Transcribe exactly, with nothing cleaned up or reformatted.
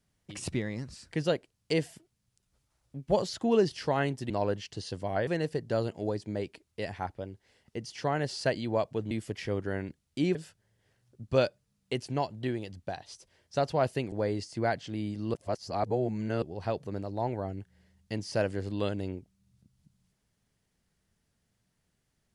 experience. Because, like, if what school is trying to do knowledge to survive, even if it doesn't always make it happen, it's trying to set you up with new for children, even, but it's not doing its best. So that's why I think ways to actually look for will help them in the long run instead of just learning